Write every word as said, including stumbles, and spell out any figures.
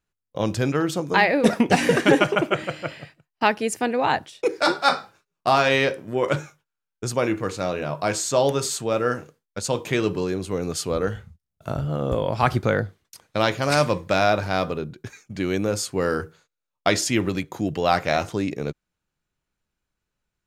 on Tinder or something? I, hockey's fun to watch. I wore, this is my new personality now. I saw this sweater. I saw Caleb Williams wearing the sweater. Oh, a hockey player. And I kind of have a bad habit of doing this where I see a really cool black athlete in a